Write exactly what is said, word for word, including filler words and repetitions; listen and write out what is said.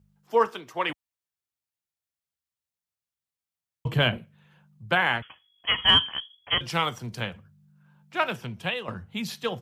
Fourth and twenty. Okay, back. Jonathan Taylor. Jonathan Taylor, he's still